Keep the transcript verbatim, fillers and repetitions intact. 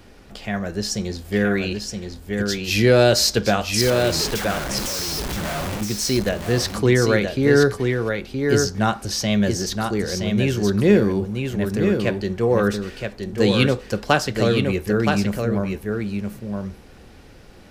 Camera, this thing is very, Camera, this thing is very, it's just about, just about, you know, you can see that this clear right here, this clear right here is not the same as this clear. And when these were new, when these were new, kept indoors, they were kept indoors, the, you know, the plastic color would be a very uniform, would be a very uniform